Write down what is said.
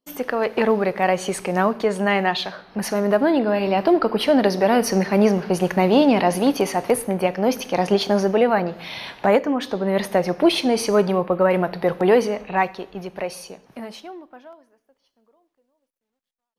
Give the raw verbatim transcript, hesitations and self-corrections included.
И рубрика российской науки «Знай наших». Мы с вами давно не говорили о том, как ученые разбираются в механизмах возникновения, развития и, соответственно, диагностики различных заболеваний. Поэтому, чтобы наверстать упущенное, сегодня мы поговорим о туберкулезе, раке и депрессии. И начнем мы, пожалуй, с достаточно громкой новости.